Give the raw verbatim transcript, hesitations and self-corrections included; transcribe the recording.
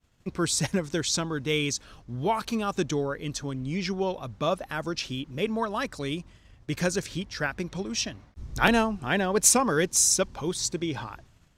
percent of their summer days walking out the door into unusual above average heat made more likely because of heat trapping pollution. I know, I know, it's summer, it's supposed to be hot.